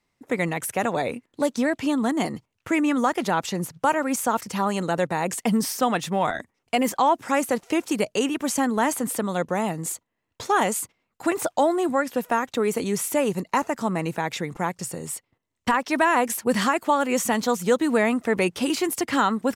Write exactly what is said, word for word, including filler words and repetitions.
for your next getaway, like European linen, premium luggage options, buttery soft Italian leather bags, and so much more. And is all priced at fifty to eighty percent less than similar brands. Plus, Quince only works with factories that use safe and ethical manufacturing practices. Pack your bags with high-quality essentials you'll be wearing for vacations to come with